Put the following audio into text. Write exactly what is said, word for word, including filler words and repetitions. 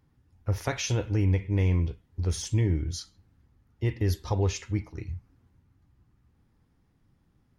Affectionately nicknamed "The Snooze", it is published weekly.